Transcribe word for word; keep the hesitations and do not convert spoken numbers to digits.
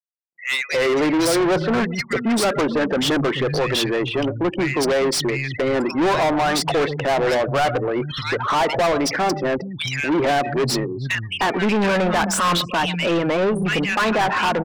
Hey, Leading Learning listeners, if you represent a membership organization looking for ways to expand your online course catalog rapidly with high-quality content, we have good news. At leading learning dot com slash A M A, you can find out how to